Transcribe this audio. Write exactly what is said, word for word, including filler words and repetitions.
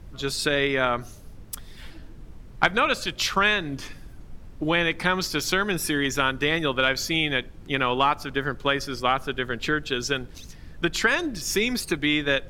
Just say, um, I've noticed a trend when it comes to sermon series on Daniel that I've seen at, you know, lots of different places, lots of different churches. And the trend seems to be that